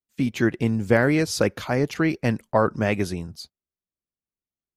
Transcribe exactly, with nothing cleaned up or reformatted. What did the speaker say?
Featured in various psychiatry and art magazines.